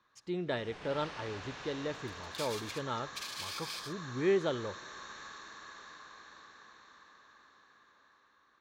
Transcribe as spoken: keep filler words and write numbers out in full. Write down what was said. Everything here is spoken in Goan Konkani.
कास्टिंग डायरेक्टरान आयोजीत केल्ल्या फिल्माच्या ऑडिशनाक म्हाका खूब वेळ जाल्लो.